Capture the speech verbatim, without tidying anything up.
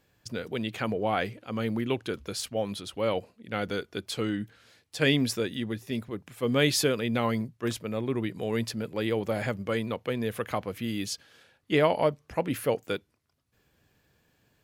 isn't it, when you come away? I mean, we looked at the Swans as well, you know, the, the two teams that you would think would, for me, certainly knowing Brisbane a little bit more intimately, although they haven't been, not been there for a couple of years, yeah, I, I probably felt that